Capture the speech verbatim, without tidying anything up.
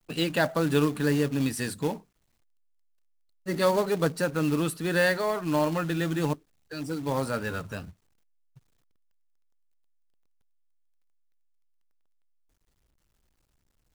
तो एक एप्पल जरूर खिलाइए अपने मिसेज को। ये क्या होगा कि बच्चा तंदुरुस्त भी रहेगा और नॉर्मल डिलीवरी होने के चांसेस बहुत ज्यादा रहते हैं।